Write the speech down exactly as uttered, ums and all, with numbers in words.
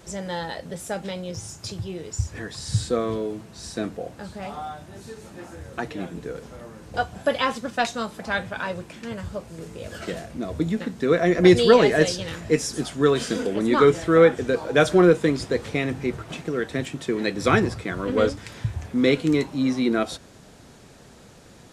and the, the sub-menus to use? They're so simple. Okay. I can even do it. Oh, but as a professional photographer, I would kind of hope you would be able to. Yeah, no, but you no. could do it. I, I mean, it's really, it's, a, you know, it's it's really simple. When you go through it, the, that's one of the things that Canon paid particular attention to when they designed this camera, mm-hmm. was making it easy enough